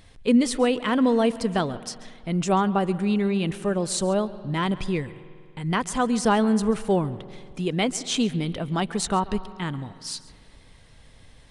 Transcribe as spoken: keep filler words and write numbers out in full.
In this way, animal life developed, and drawn by the greenery and fertile soil, man appeared. And that's how these islands were formed, the immense achievement of microscopic animals.